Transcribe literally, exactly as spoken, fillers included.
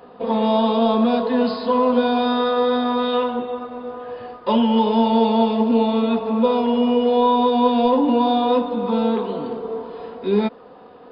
قامت الصلاة الله أكبر الله أكبر.